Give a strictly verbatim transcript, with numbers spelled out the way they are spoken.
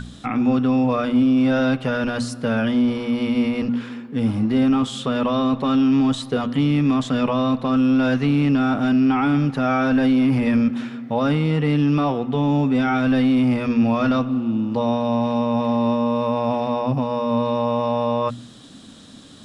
نعبد وإياك نستعين اهدنا الصراط المستقيم صراط الذين أنعمت عليهم غير المغضوب عليهم ولا الضالين